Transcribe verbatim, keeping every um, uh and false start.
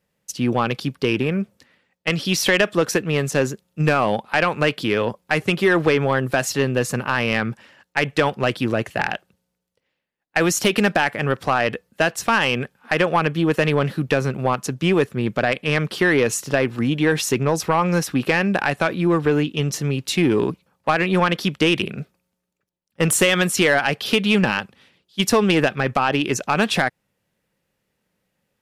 Do you want to keep dating? And he straight up looks at me and says, no, I don't like you. I think you're way more invested in this than I am. I don't like you like that. I was taken aback and replied, that's fine. I don't want to be with anyone who doesn't want to be with me, but I am curious. Did I read your signals wrong this weekend? I thought you were really into me too. Why don't you want to keep dating? And Sam and Sierra, I kid you not, he told me that my body is unattractive.